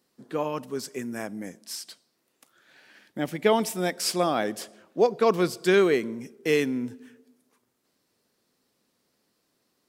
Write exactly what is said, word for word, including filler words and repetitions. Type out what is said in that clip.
God was in their midst. Now, if we go on to the next slide, what God was doing in